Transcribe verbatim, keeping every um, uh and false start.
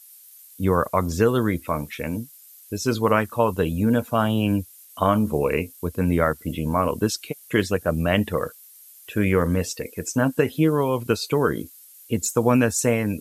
your auxiliary function. This is what I call the unifying envoy within the R P G model. This character is like a mentor to your mystic. It's not the hero of the story. It's the one that's saying,